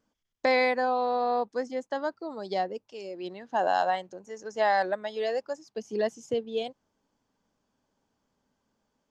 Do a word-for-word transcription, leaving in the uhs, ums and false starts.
Pero, pues, yo estaba como ya de que bien enfadada, entonces, o sea, la mayoría de cosas, pues, sí las hice bien.